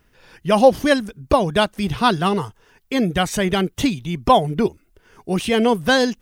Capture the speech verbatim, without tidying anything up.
Jag har själv badat vid hallarna ända sedan tidig barndom och känner väl